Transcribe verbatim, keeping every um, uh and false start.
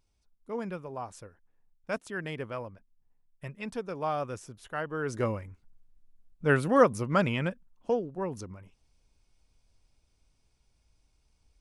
Go into the law, sir. That's your native element. And enter the law the subscriber is going. There's worlds of money in it. Whole worlds of money.